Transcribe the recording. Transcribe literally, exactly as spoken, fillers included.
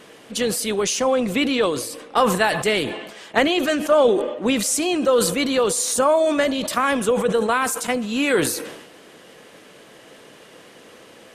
agency was showing videos of that day. And even though we've seen those videos so many times over the last ten years,